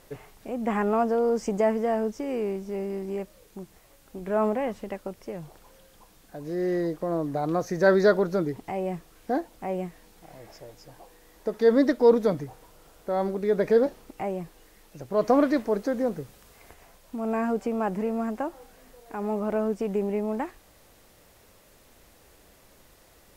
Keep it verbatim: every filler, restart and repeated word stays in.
ए धान जो सिजा फिजा होची ये ड्रम रे सेटा करची आज कोन धान सिजा फिजा करचंती आया हैं आया अच्छा अच्छा तो केमिति करूचंती तो हमको टिके देखेबे आया अच्छा प्रथम रे टिके परिचय दियंतु मो ना होची माधुरी महतो आम घर होची डिमरी मुंडा